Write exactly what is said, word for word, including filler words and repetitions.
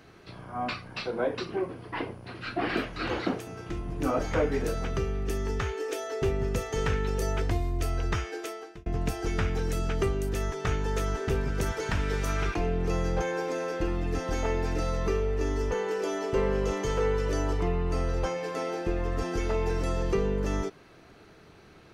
Uh, the night before? No, it's gotta be different.